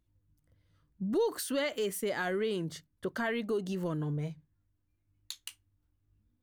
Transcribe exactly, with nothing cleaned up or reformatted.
Books wey Ese arrange to carry go give Onome.